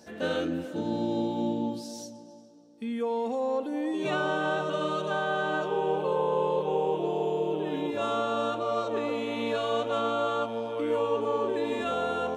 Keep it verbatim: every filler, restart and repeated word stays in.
den Fuß. Jolly, jolly, jolly, jolly, jolly, jolly.